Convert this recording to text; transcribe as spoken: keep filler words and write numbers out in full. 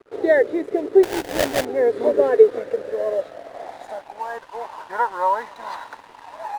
Derek, he's completely pinned in here. His whole body's fucking throttle. Step wide. Oh, did it really?